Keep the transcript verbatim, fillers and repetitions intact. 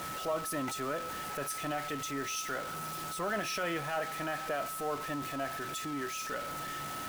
plugs into it that's connected to your strip. So we're going to show you how to connect that four pin connector to your strip.